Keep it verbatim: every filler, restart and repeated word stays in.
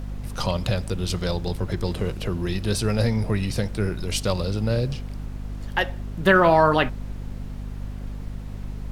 content that is available for people to, to read. Is there anything where you think there there still is an edge? I, there are, like,